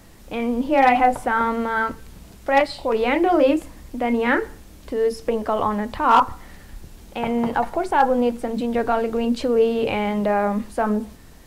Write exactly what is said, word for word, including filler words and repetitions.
And here I have some uh, fresh coriander leaves, dhania, to sprinkle on the top. And of course I will need some ginger garlic green chili and uh, some